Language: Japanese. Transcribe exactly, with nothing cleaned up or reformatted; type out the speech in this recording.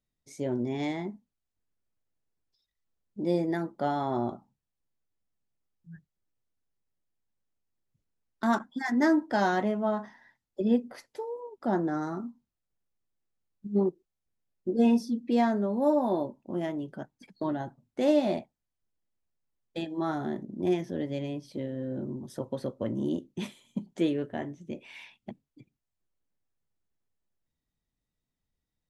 ですよね。で、なんか、あ、いや、なんかあれは、エレクトーンかな。うん、電子ピアノを親に買ってもらって、で、まあね、それで練習もそこそこにっていう感じで。